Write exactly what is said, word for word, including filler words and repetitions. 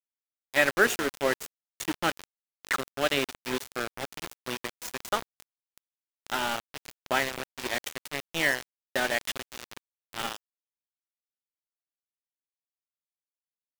anniversary reports two hundred. So one eighty used for leaving six months. Um, combining with the extra ten here without actually um,